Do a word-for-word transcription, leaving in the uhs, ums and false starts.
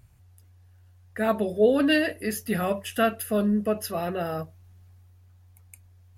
Gaborone ist die Hauptstadt von Botswana.